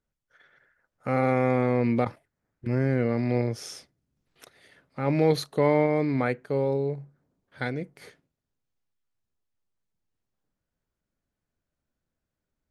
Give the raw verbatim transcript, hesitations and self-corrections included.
Ah, va. Eh, vamos. Vamos con Michael Haneke.